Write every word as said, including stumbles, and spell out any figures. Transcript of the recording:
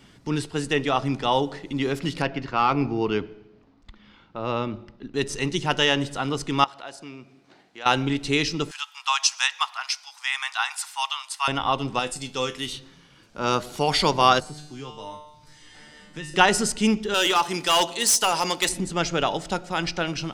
Bundespräsident Joachim Gauck in die Öffentlichkeit getragen wurde. Ähm, letztendlich hat er ja nichts anderes gemacht, als einen, ja, einen militärisch unterfütterten deutschen Weltmachtanspruch vehement einzufordern, und zwar in einer Art und Weise, die deutlich äh, forscher war, als es früher war. Wes Geisteskind äh, Joachim Gauck ist, da haben wir gestern zum Beispiel bei der Auftaktveranstaltung schon